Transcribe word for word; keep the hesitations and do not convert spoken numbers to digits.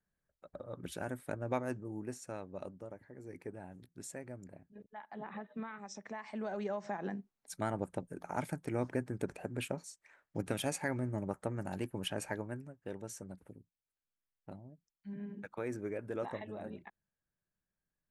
آه، مش عارف، انا ببعد ولسه بقدرك حاجه زي كده يعني، بس هي جامده يعني. لا لا، هسمعها، شكلها حلو قوي، اه فعلا. اسمع، انا بطمن، عارفه انت اللي هو بجد انت بتحب شخص وانت مش عايز حاجه منه، انا بطمن عليك ومش عايز حاجه منك غير بس انك ترد. فاهم؟ ده مم. كويس بجد، لا لا، حلو طمنا قوي. عليك.